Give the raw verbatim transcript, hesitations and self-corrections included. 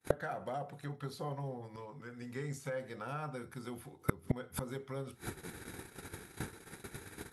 acabar porque o pessoal não, não- ninguém segue nada, quer dizer, eu vou eu vou fazer planos